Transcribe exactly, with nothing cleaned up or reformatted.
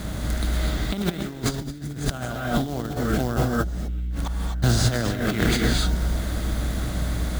Individuals use the style Lord or necessarily peers.